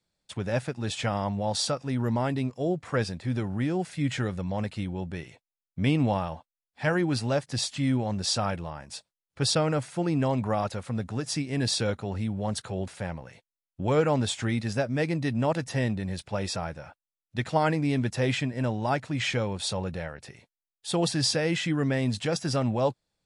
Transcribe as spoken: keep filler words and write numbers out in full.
with effortless charm while subtly reminding all present who the real future of the monarchy will be. Meanwhile, Harry was left to stew on the sidelines, persona fully non grata from the glitzy inner circle he once called family. Word on the street is that Meghan did not attend in his place either, declining the invitation in a likely show of solidarity. Sources say she remains just as unwelcome